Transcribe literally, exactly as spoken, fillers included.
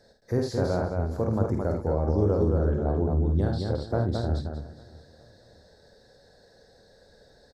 Ez zara informatikako arduradunaren lagun mina zertan izan.